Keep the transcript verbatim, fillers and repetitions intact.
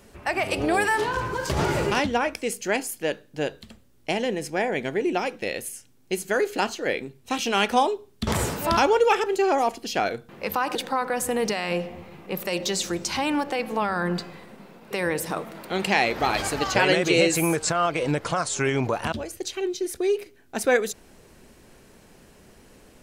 Okay, ignore them. I like this dress that, that Ellen is wearing. I really like this. It's very flattering. Fashion icon. I wonder what happened to her after the show. If I could progress in a day, if they just retain what they've learned, there is hope. Okay, right, so the challenge is... They may be hitting the target in the classroom, but... What is the challenge this week? I swear it was...